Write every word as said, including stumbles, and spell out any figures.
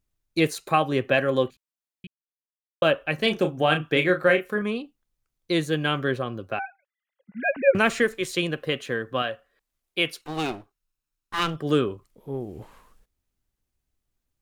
it's probably a better location. But I think the one bigger gripe for me is the numbers on the back. I'm not sure if you've seen the picture, but it's blue. On blue. Ooh.